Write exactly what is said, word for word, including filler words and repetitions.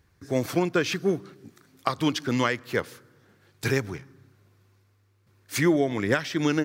confruntă și cu atunci când nu ai chef. Trebuie. Fiul omului ia și mănâncă.